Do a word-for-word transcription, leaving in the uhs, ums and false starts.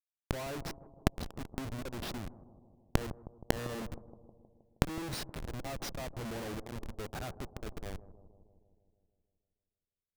twice we've never seen. And, and teams cannot stop them one-on-one. They'll have to play one.